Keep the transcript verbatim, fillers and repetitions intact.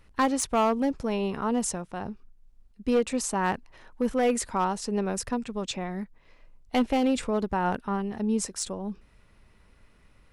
Ada sprawled limply on a sofa. Beatrice sat, with legs crossed in the most comfortable chair, and Fanny twirled about on a music stool.